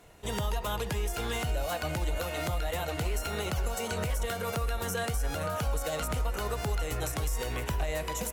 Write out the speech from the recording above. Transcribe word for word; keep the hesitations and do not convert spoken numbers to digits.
Немного побыть близкими, давай побудем хоть немного рядом близкими. Хоть и не вместе, а друг друга мы зависимы. Пускай весь мир по кругу путает нас мыслями, а я хочу